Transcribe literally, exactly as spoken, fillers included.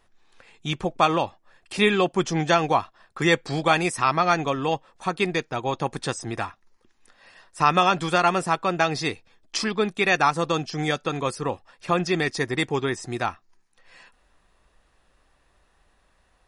이 폭발로 키릴로프 중장과 그의 부관이 사망한 걸로 확인됐다고 덧붙였습니다. 사망한 두 사람은 사건 당시 출근길에 나서던 중이었던 것으로 현지 매체들이 보도했습니다.